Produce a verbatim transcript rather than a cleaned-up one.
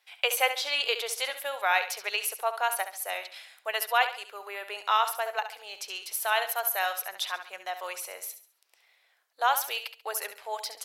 Essentially, it just didn't feel right to release a podcast episode when as white people we were being asked by the black community to silence ourselves and champion their voices. Last week was important